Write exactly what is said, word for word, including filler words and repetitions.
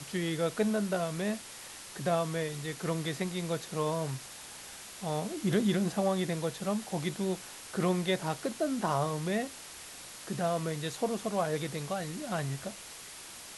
주의가 끝난 다음에 그 다음에 이제 그런 게 생긴 것처럼 어 이런 이런 상황이 된 것처럼 거기도 그런 게 다 끝난 다음에 그 다음에 이제 서로 서로 알게 된 거 아니, 아닐까?